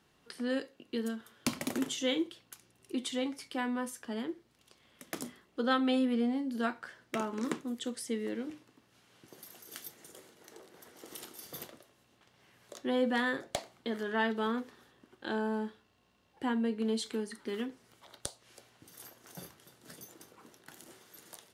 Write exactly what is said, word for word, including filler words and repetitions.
ya da üç renk üç renk tükenmez kalem. Bu da Maybelline'in dudak balmı. Bunu çok seviyorum. Ray-Ban ya da Ray-Ban e, pembe güneş gözlüklerim.